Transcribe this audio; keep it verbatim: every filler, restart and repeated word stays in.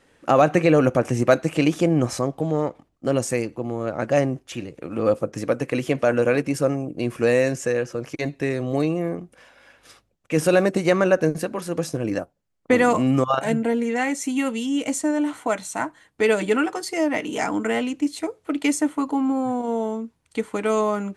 Aparte que los, los participantes que eligen no son como, no lo sé, como acá en Chile. Los participantes que eligen para los reality son influencers, son gente muy que solamente llaman la atención por su personalidad. Pero No en hay- realidad sí yo vi ese de la fuerza, pero yo no lo consideraría un reality show porque ese fue como que fueron